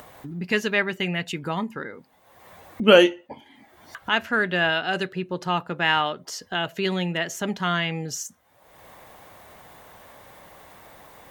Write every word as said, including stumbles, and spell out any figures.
because of everything that you've gone through. Right. I've heard uh, other people talk about uh, feeling that sometimes